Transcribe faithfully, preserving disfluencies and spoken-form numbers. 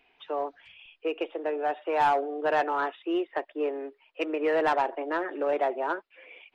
hecho eh, que Santa Viva sea un gran oasis aquí en, en medio de la Bárcena, lo era ya.